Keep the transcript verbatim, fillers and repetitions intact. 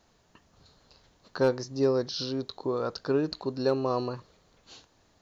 как сделать жидкую открытку для мамы